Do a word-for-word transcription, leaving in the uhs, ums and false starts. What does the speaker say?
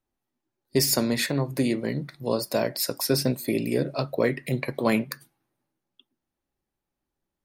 His summation of the event was that success and failure are quite intertwined.